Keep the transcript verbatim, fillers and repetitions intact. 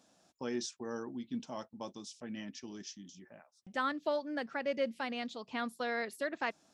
place where we can talk about those financial issues you have. Don Fulton, accredited financial counselor, certified